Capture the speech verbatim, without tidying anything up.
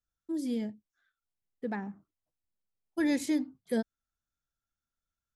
东西，对吧？或者是